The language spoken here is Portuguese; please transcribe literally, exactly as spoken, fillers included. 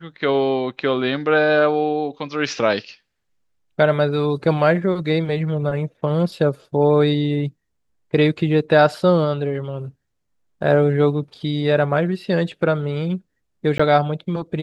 O que eu, que eu lembro é o Counter-Strike. Cara, mas o que eu mais joguei mesmo na infância foi, creio que G T A San Andreas, mano. Era o jogo que era mais viciante pra mim. Eu jogava muito com meu